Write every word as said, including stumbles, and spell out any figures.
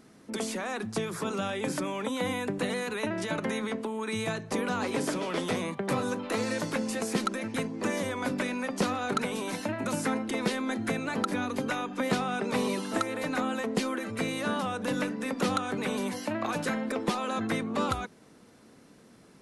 तू शहर च फलाई सोनिए तेरे जर्दी भी पूरी आ चढ़ाई सोनिए कल तेरे पिछे सीधे किते मैं तीन चार नहीं दसा किवें मैं किन्ना करदा प्यार नहीं तेरे नाल जुड़ गया दिल दी तार नहीं आ चक पाला पीबा